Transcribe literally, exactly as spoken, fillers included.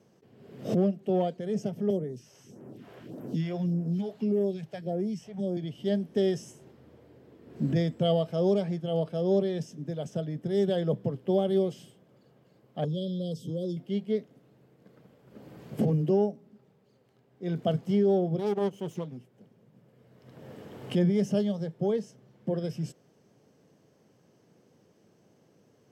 junto a Teresa Flores y un núcleo destacadísimo de dirigentes de trabajadoras y trabajadores de la salitrera y los portuarios allá en la ciudad de Iquique, fundó el Partido Obrero Socialista, que diez años después, por decisión